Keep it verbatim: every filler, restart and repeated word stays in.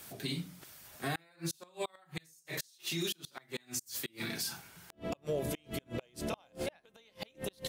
And so are his excuses against veganism. A more vegan-based diet. Yeah, but they hate this